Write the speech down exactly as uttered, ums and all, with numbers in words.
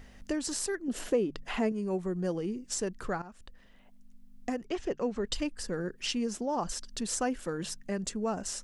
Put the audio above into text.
"There's a certain fate hanging over Milly," said Kraft, "and if it overtakes her, she is lost to ciphers and to us.